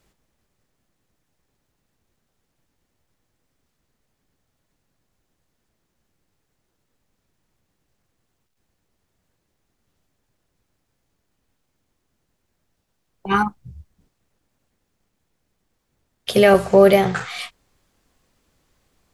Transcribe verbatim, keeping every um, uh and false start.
Wow, qué locura.